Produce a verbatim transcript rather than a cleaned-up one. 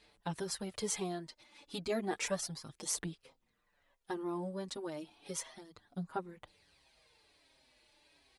Athos waved his hand. He dared not trust himself to speak, and Raoul went away, his head uncovered.